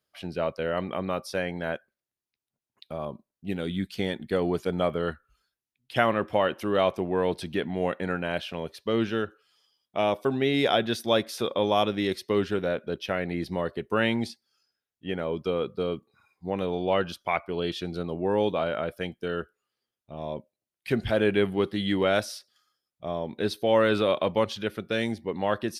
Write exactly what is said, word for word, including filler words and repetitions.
options out there. I'm I'm not saying that, um, you know, you can't go with another counterpart throughout the world to get more international exposure. Uh, for me, I just like a lot of the exposure that the Chinese market brings. You know, the the one of the largest populations in the world. I, I think they're uh, competitive with the U S Um, as far as a, a bunch of different things, but market